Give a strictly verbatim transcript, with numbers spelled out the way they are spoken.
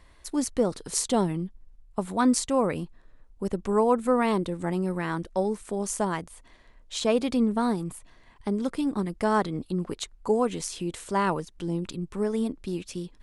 It was built of stone, of one story, with a broad veranda running around all four sides, shaded in vines, and looking on a garden in which gorgeous-hued flowers bloomed in brilliant beauty.